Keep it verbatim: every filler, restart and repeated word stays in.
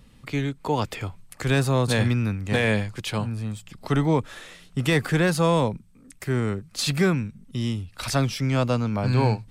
일 것 같아요. 그래서 네. 재밌는 게 네, 그렇죠. 그리고 이게 그래서 그 지금이 가장 중요하다는 말도 음.